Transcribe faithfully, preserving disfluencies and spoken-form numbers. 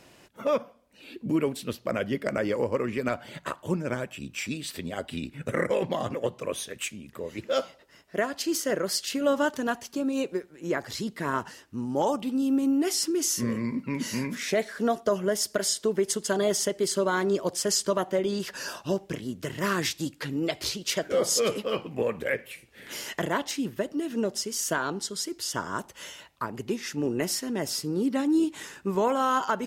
Budoucnost pana děkana je ohrožena a on ráčí číst nějaký román o Trosečníkovi. Ráčí se rozčilovat nad těmi, jak říká, módními nesmysly. Všechno tohle z prstu vycucané sepisování o cestovatelích ho prý dráždí k nepříčetnosti. Bodeč. Ráčí ve dne v noci sám co si psát a když mu neseme snídaní, volá, aby